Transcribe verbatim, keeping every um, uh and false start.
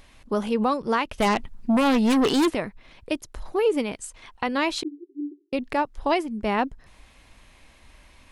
Well, he won't like that, nor you either. It's poisonous, and I should... It got poisoned, Bab.